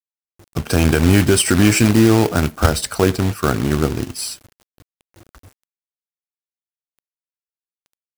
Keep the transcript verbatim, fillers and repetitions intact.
obtained a new distribution deal, and pressed Clayton for a new release.